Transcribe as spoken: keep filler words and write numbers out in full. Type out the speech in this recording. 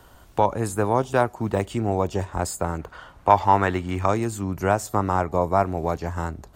با ازدواج در کودکی مواجه هستند، با حاملگی‌های زودرس و مرگ‌آور مواجه‌اند.